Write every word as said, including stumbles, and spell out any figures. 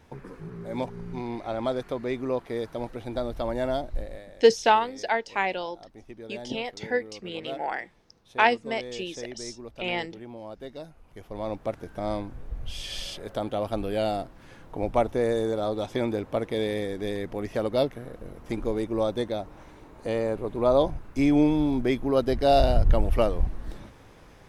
Hemos, además de estos vehículos que estamos presentando esta mañana, eh, the songs are titled You Can't Hurt Me Anymore, I've Met Jesus, and que formaron parte, están, están trabajando ya como parte de la dotación del parque de, de policía local, que cinco vehículos Ateca eh, rotulados y un vehículo Ateca camuflado.